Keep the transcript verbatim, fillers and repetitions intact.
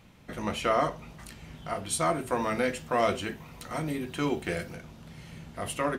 Back to my shop. I've decided for my next project I need a tool cabinet. I've started